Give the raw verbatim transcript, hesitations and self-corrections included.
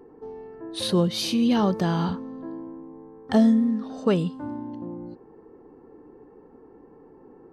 所需要的恩惠。